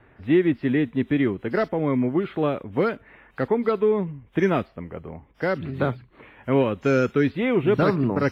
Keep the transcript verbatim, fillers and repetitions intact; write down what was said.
девятилетний период. Игра, по-моему, вышла в каком году? В тринадцатом году. Капздец. Да. Вот, то есть ей уже практически